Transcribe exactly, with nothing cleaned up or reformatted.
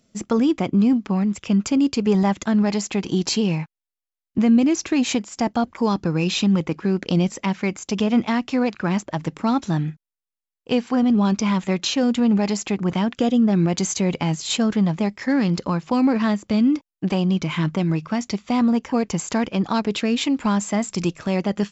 It's believed that newborns continue to be left unregistered each year. The ministry should step up cooperation with the group in its efforts to get an accurate grasp of the problem. If women want to have their children registered without getting them registered as children of their current or former husband, they need to have them request a family court to start an arbitration process to declare that the